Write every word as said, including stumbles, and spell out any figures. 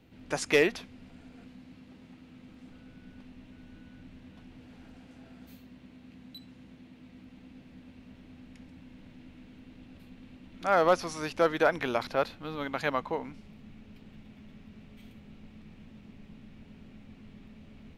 Das Geld? Na, wer weiß, was er sich da wieder angelacht hat. Müssen wir nachher mal gucken.